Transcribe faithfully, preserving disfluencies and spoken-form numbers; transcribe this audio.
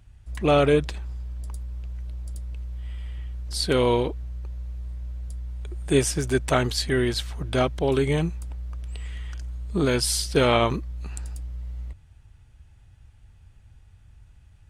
plotted. So this is the time series for that polygon. Let's um,